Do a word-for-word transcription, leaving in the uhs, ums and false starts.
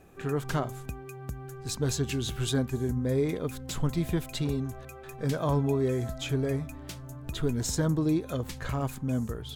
Rav Kav. This message was presented in May of twenty fifteen in Almoye, Chile, to an assembly of Kaf members.